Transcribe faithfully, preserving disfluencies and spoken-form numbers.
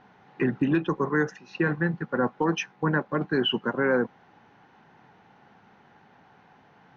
El piloto corrió oficialmente para Porsche buena parte de su carrera deportiva.